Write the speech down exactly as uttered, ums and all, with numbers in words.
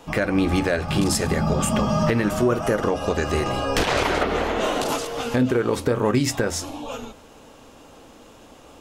Mi vida el quince de agosto, en el Fuerte Rojo de Delhi. Entre los terroristas